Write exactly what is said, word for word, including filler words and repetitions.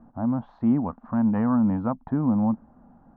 I must see what friend Aaron is up to and what